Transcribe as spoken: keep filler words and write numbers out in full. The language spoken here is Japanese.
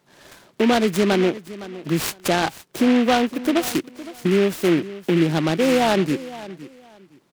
生まれ島のぐしちゃ金湾くつばしニュースン海浜レイアンジ